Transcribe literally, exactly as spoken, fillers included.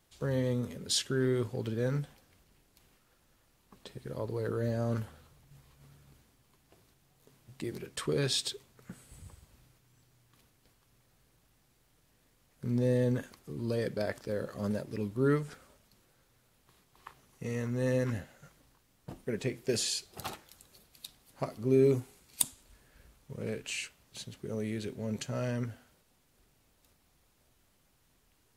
spring and the screw hold it in. Take it all the way around. Give it a twist. And then lay it back there on that little groove. And then we're going to take this hot glue, which, since we only use it one time,